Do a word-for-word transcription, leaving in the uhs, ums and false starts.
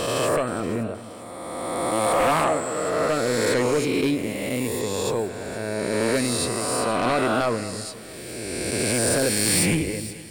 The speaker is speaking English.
So he wasn't eating anything at all. When he was, and I didn't know any of this. He was telling me he was eating